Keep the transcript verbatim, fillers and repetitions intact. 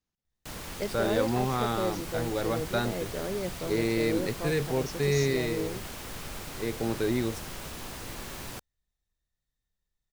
Salíamos a, a jugar bastante. Eh, este deporte, eh, como te digo,